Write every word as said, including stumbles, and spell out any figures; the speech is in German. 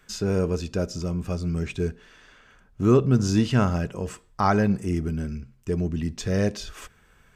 Das, was ich da zusammenfassen möchte, wird mit Sicherheit auf allen Ebenen der Mobilität